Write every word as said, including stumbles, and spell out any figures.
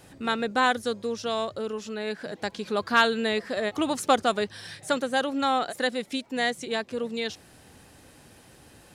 Mamy bardzo dużo różnych takich lokalnych klubów sportowych. Są to zarówno strefy fitness, jak również